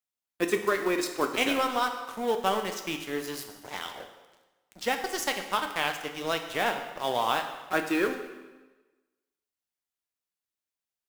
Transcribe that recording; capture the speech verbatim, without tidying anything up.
It's a great way to support the and show. And you unlock cool bonus features as well. Jeff has a second podcast if you like Jeff a lot. I do.